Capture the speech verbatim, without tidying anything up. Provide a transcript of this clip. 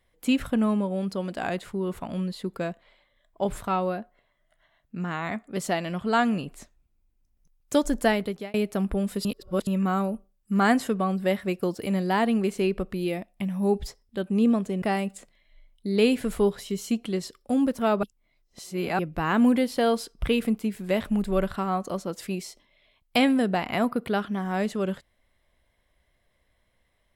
initiatief genomen rondom het uitvoeren van onderzoeken op vrouwen. Maar we zijn er nog lang niet. Tot de tijd dat jij je tampon versnippert in je mouw, maandverband wegwikkelt in een lading wc-papier en hoopt dat niemand in kijkt, leven volgens je cyclus onbetrouwbaar, je baarmoeder zelfs preventief weg moet worden gehaald als advies en we bij elke klacht naar huis worden